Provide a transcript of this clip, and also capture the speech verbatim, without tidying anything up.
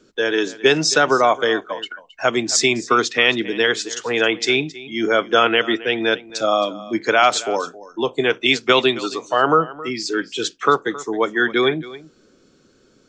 that has been severed off agriculture. Having seen firsthand, you've been there since twenty nineteen. You have done everything that uh, we could ask for. Looking at these buildings as a farmer, these are just perfect for what you're doing.